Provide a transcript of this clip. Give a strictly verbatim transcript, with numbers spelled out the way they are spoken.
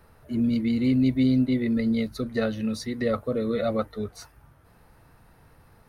imibiri n'ibindi bimenyetso bya Jenoside yakorewe Abatutsi